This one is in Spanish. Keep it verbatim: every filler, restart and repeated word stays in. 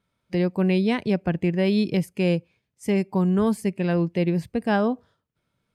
con ella, y a partir de ahí es que se conoce que el adulterio es pecado